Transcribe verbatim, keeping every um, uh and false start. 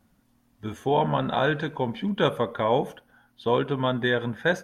Bevor man alte Computer verkauft, sollte man deren Festplatten